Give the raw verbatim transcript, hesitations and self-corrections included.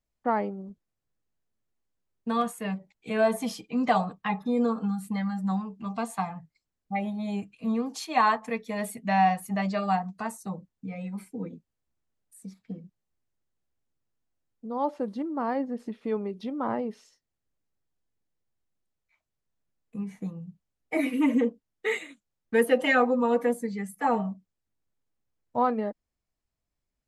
Prime. Nossa, eu assisti. Então, aqui no, nos cinemas não, não passaram. Aí, em um teatro aqui da, ci- da cidade ao lado, passou. E aí eu fui assistir. Nossa, demais esse filme, demais. Enfim. Você tem alguma outra sugestão? Olha,